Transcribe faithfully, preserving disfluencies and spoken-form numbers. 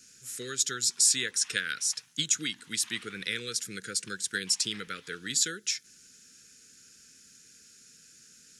Forrester's C X Cast. Each week, we speak with an analyst from the customer experience team about their research,